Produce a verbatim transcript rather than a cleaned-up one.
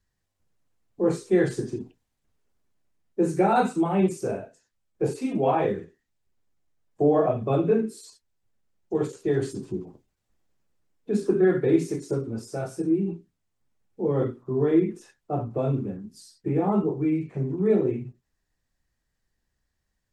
or scarcity? Is God's mindset, is he wired for abundance or scarcity? Just the bare basics of necessity or a great abundance beyond what we can really